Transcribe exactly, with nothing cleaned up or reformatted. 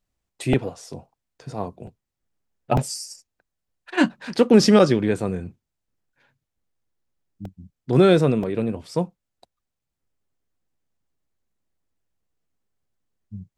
뒤에 받았어. 퇴사하고. 아, 조금 심하지, 우리 회사는. 음. 너네 회사는 막 이런 일 없어? 음.